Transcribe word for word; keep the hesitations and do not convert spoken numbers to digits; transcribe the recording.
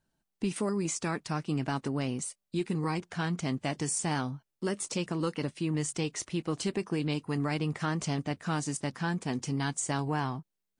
Before we start talking about the ways you can write content that does sell, let's take a look at a few mistakes people typically make when writing content that causes that content to not sell well.